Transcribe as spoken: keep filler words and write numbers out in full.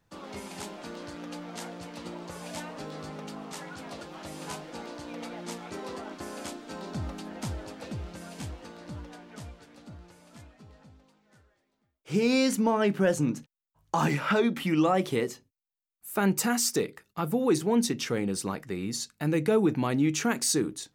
Here's my present. I hope you like it. Fantastic. I've always wanted trainers like these, and they go with my new tracksuit.